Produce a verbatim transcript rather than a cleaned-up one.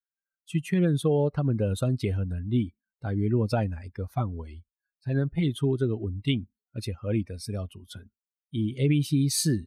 去确认说它们的酸结合能力大约落在哪一个范围，才能配出这个稳定而且合理的饲料组成。以 A B C 四